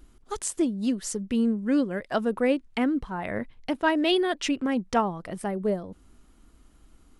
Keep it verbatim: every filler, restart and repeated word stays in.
What's the use of being ruler of a great empire if I may not treat my dog as I will?